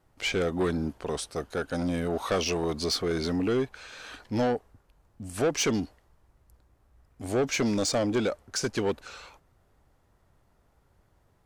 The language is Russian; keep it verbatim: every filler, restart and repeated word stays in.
Вообще огонь просто, как они ухаживают за своей землей. Но в общем, в общем, на самом деле, кстати, вот